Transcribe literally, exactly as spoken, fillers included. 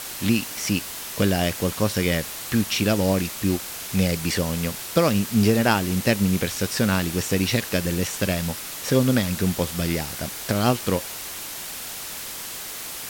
lì sì, quella è qualcosa che più ci lavori più ne hai bisogno. Però in, in generale, in termini prestazionali, questa ricerca dell'estremo secondo me è anche un po' sbagliata. Tra l'altro